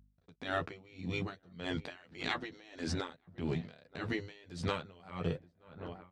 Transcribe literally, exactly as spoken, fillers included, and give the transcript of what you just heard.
with therapy. We we recommend therapy. Every man is not doing that. Every man does not know how to does not know how